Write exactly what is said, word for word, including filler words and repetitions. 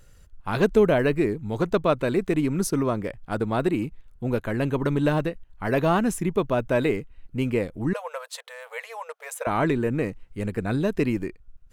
அகத்தோட அழகு முகத்த பார்த்தாலே தெரியும்னு சொல்லுவாங்க, அது மாதிரி உங்க கள்ளங்கபடமில்லாத அழகான சிரிப்ப பார்த்தாலே நீங்க உள்ள ஒன்ன வச்சுட்டு வெளிய ஒன்னு பேசுற ஆள் இல்லன்னு எனக்கு நல்லா தெரியுது.